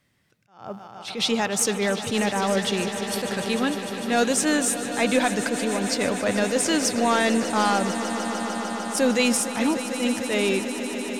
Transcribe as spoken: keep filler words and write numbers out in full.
Uh, she, she had a severe peanut allergy. Is this the cookie one? No, this is, I do have the cookie one too, but no, this is one, um, so they, I don't think they